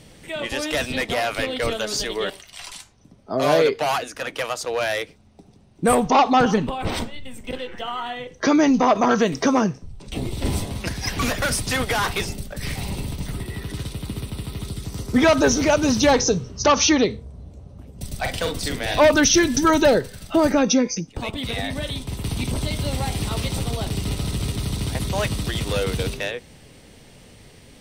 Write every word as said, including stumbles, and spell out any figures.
Go, you just get in the Gav and go to the sewer. Alright. Oh, the bot is gonna give us away. No, Bot Marvin! Marvin is gonna die. Come in, Bot Marvin, come on! There's two guys! We got this, we got this, Jackson! Stop shooting! I killed two men. Oh, they're shooting through there! Oh my god, Jackson! Poppy, ready, ready! You stay to the right, I'll get to the left. I have to like reload, okay?